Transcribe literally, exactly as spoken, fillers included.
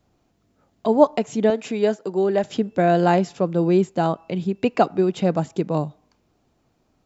a work accident three years ago left him paralysed from the waist down and he picked up wheelchair basketball